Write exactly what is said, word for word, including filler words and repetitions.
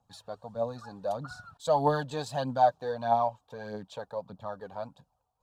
speckle bellies and dugs. So we're just heading back there now to check out the target hunt.